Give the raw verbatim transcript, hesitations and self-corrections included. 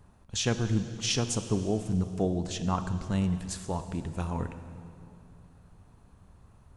A shepherd who shuts up the wolf in the fold should not complain if his flock be devoured.